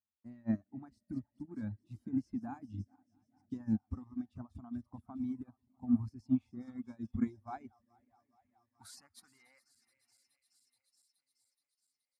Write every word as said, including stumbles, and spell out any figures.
é, uma estrutura de felicidade, que é provavelmente relacionamento com a família, como você se enxerga e por aí vai, o sexo ele é